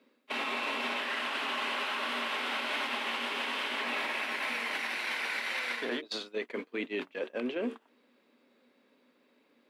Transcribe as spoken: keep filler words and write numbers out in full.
Okay, this is the completed jet engine.